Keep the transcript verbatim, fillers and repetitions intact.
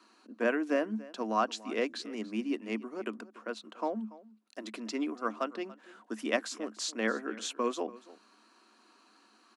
Better, then, to lodge the eggs in the immediate neighborhood of the present home, and to continue her hunting with the excellent snare at her disposal?